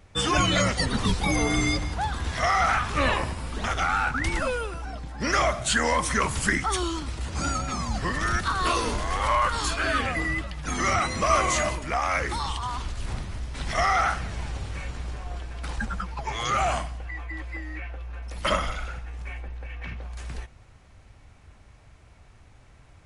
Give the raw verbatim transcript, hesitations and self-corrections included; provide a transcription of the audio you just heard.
Knocked you off your feet! Much obliged!